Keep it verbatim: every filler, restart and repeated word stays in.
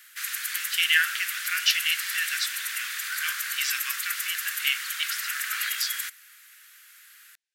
Contiene anche due tracce inedite da studio, Love is a Battlefield e Extinct Rise.